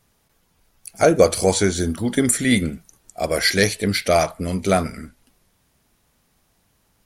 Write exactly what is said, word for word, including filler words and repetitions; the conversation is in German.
Albatrosse sind gut im Fliegen, aber schlecht im Starten und Landen.